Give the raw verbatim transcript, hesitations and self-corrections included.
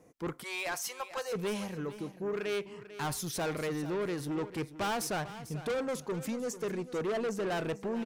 porque así no puede ver lo que ocurre a sus alrededores, lo que pasa en todos los confines territoriales de la República